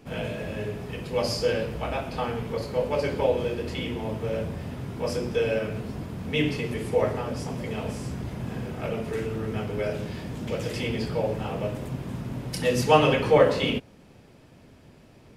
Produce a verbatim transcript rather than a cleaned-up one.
Uh, it was uh, by that time it was called, what's it called, the team of uh, was it the M I B team before? Now it's something else. Uh, I don't really remember where, what the team is called now, but it's one of the core teams.